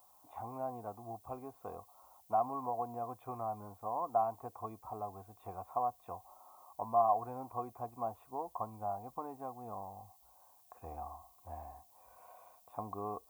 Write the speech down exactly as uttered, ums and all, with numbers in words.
장난이라도 못 팔겠어요. 나물 먹었냐고 전화하면서 나한테 더위 팔라고 해서 제가 사왔죠. 엄마, 올해는 더위 타지 마시고 건강하게 보내자고요. 그래요. 네. 참 그